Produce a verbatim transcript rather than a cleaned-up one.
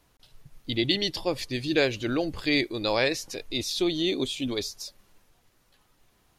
Il est limitrophe des villages de Lompré au nord-est et Sohier au sud-ouest.